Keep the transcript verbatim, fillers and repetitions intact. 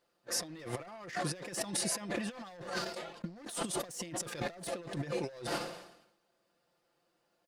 nevrálgicos é a questão do sistema prisional. Muitos dos pacientes afetados pela tuberculose